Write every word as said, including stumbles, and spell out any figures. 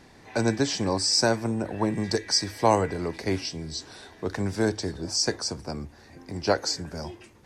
An additional seven Winn-Dixie, Florida locations were converted with six of them in Jacksonville.